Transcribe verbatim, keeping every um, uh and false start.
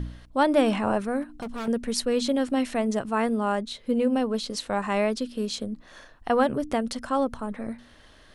One day, however, upon the persuasion of my friends at Vine Lodge, who knew my wishes for a higher education, I went with them to call upon her.